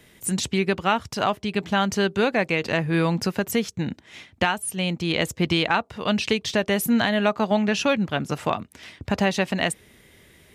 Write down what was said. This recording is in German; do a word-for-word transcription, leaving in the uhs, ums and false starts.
ins Spiel gebracht, auf die geplante Bürgergelderhöhung zu verzichten. Das lehnt die S P D ab und schlägt stattdessen eine Lockerung der Schuldenbremse vor. Parteichefin S